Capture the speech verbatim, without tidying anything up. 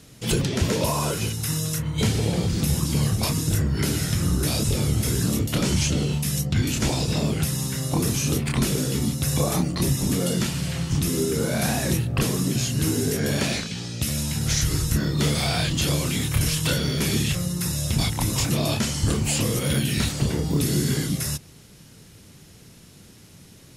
The blood his father was a clay and could break right on his neck. Sweeping her hands on it to stay. I could not say it to him.